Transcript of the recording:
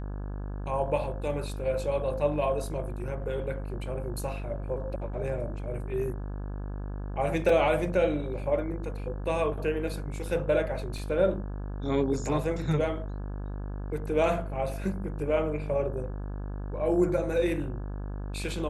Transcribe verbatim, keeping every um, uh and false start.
اقعد بقى احطها ما تشتغلش، اقعد اطلع، اقعد اسمع فيديوهات بقى يقول لك مش عارف امسحها، حط عليها مش عارف ايه. عارف انت عارف انت الحوار ان انت تحطها وتعمل نفسك مش واخد بالك عشان تشتغل. اه كنت بالظبط. حرفيا كنت بعمل كنت بقى عارف كنت بعمل الحوار ده. واول بقى ما الاقي الشاشه